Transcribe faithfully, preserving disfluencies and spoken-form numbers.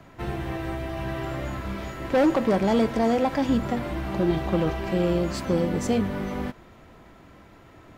Pueden copiar la letra de la cajita con el color que ustedes deseen.